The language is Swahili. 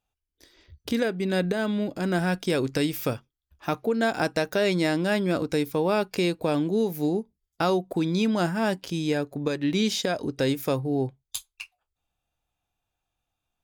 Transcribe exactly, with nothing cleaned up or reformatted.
Kila binadamu ana haki ya utaifa. Hakuna atakayenyang'anywa utaifa wake kwa nguvu au kunyimwa haki ya kubadilisha utaifa huo.